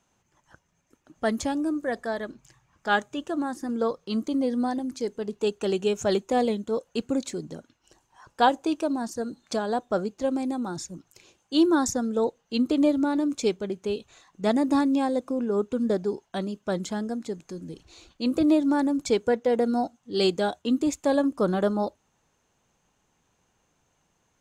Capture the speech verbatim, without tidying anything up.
పంచాంగం ప్రకారం కార్తీక మాసంలో ఇంటి నిర్మాణం చేపడితే కలిగే ఫలితాలేంటో ఇప్పుడు చూద్దాం. కార్తీక మాసం చాలా పవిత్రమైన మాసం. ఈ మాసంలో ఇంటి నిర్మాణం చేపడితే ధనధాన్యాలకు లోటుండదు అని పంచాంగం చెబుతుంది. ఇంటి నిర్మాణం చేపట్టడమో లేదా ఇంటి స్థలం కొనడమో